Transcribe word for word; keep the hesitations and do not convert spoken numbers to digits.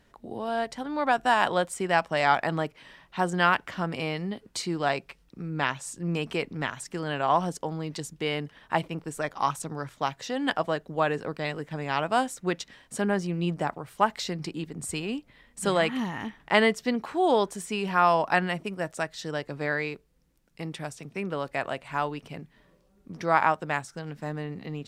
what? Tell me more about that. Let's see that play out. And like has not come in to like Mas- make it masculine at all, has only just been, I think, this like awesome reflection of like what is organically coming out of us, which sometimes you need that reflection to even see. So yeah. like, and it's been cool to see how, and I think that's actually like a very interesting thing to look at, like how we can draw out the masculine and feminine in each